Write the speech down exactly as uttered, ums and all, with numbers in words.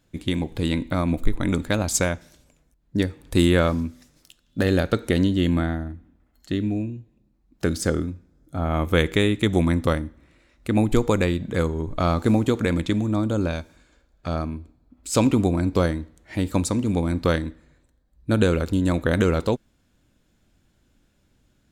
kia một thời gian uh, một cái khoảng đường khá là xa. Yeah. Thì uh, đây là tất cả những gì mà Trí muốn tự sự uh, về cái cái vùng an toàn. Cái mấu chốt ở đây đều uh, cái mấu chốt ở đây mà Trí muốn nói đó là uh, sống trong vùng an toàn hay không sống trong vùng an toàn, nó đều là như nhau cả, đều là tốt.